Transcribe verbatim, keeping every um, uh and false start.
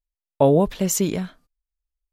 Overplacere.